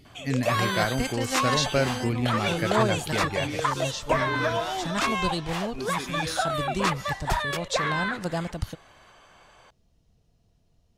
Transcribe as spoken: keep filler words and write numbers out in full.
इन एहलकारों को सरों पर गोलियां मारकर हलाक किया गया है। שאנחנו בריבונות, אנחנו מכבדים את הבחירות שלנו וגם את הבחירות